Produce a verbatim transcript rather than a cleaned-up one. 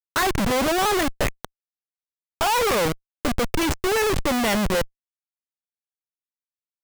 I Google everything. Oh, the case is amended.